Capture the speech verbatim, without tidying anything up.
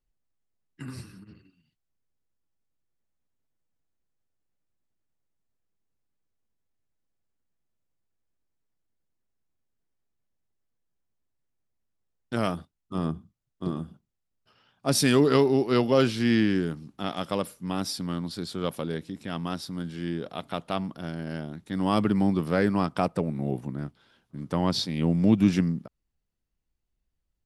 É, é, é. Assim, eu, eu, eu eu gosto de a- aquela máxima, eu não sei se eu já falei aqui, que é a máxima de acatar, é, quem não abre mão do velho não acata o novo, né? Então, assim, eu mudo de